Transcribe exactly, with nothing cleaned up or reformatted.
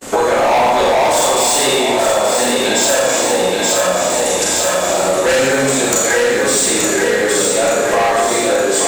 We're going to you'll also see uh, in the conception, uh, renderings in the various, see the various other properties that is